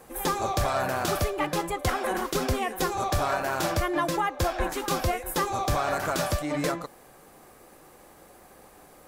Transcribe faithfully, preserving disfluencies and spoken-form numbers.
Hapana, usingakete tangu kunyeta. Hapana, kana watu wapichi kuveksa. Hapana, kana fikiri yako